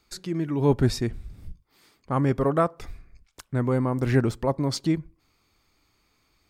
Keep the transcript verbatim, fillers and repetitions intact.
S těmi dluhopisy. Mám je prodat? Nebo je mám držet do splatnosti?